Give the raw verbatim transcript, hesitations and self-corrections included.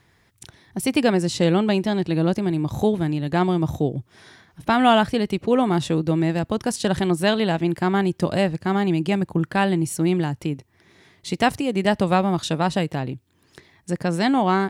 עשיתי גם איזה שאלון באינטרנט לגלות אם אני מכור, ואני לגמרי מכור. אף פעם לא הלכתי לטיפול או משהו דומה, והפודקאסט שלכם עוזר לי להבין כמה אני טועה וכמה אני מגיע מקולקל לניסויים לעתיד. שיתפתי ידידה טובה במחשבה שהייתה לי. זה כזה נורא